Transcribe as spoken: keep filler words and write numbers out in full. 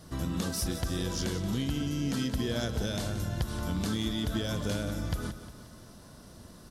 Но все те же мы, ребята, мы, ребята.